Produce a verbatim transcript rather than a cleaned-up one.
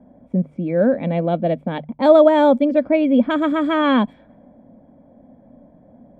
sincere, and I love that it's not, LOL, things are crazy, ha ha ha ha.